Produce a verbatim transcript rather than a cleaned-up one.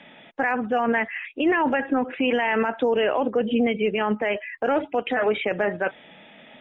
sprawdzone i na obecną chwilę matury od godziny dziewiątej rozpoczęły się bez zatrzymania.